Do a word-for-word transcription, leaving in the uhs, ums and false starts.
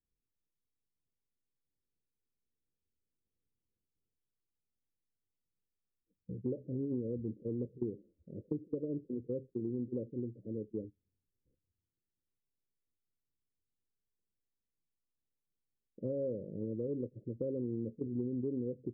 لا امين يا رب ان شاء الله خير. عشان كده بقى انت متوتر اليومين دول عشان الامتحانات يعني. اه انا بقول لك احنا فعلا المفروض اليومين دول نركز